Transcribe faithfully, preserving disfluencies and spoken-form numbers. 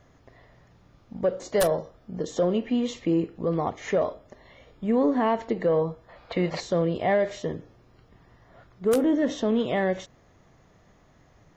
But still, the Sony P S P will not show. You will have to go to the Sony Ericsson. Go to the Sony Ericsson.